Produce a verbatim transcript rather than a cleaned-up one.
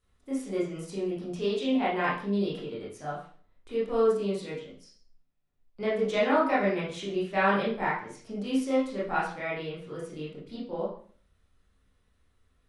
The citizens, to whom the contagion had not communicated itself, to oppose the insurgents, and if the general government should be found in practice conducive to the prosperity and felicity of the people,